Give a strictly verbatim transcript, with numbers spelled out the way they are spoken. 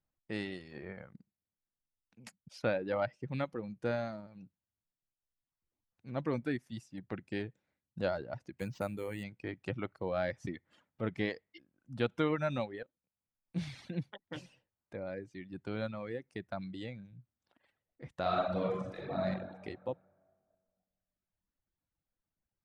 Eh, o sea, ya va, es que es una pregunta, una pregunta difícil porque ya, ya estoy pensando bien qué, qué es lo que voy a decir. Porque yo tuve una novia, te voy a decir, yo tuve una novia que también estaba en todo este tema del K-pop.